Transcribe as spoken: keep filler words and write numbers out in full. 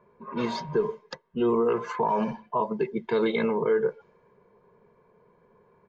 is the plural form of the Italian word